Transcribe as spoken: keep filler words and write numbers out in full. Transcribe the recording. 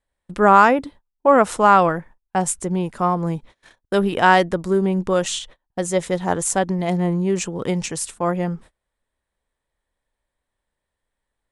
Bride or a flower? asked Demi calmly, though he eyed the blooming bush as if it had a sudden and unusual interest for him.